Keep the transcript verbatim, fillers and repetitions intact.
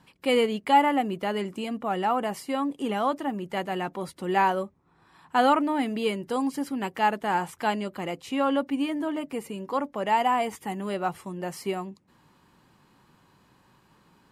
que dedicara la mitad del tiempo a la oración y la otra mitad al apostolado. Adorno envía entonces una carta a Ascanio Caracciolo pidiéndole que se incorporara a esta nueva fundación.